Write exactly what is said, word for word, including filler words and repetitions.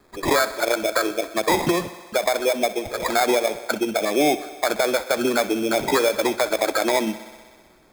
Associat arrendatari dels mateixos, de parlar amb la concessionària del Parc d'Internegut per tal d'establir una combinació de tarifes d'aparcament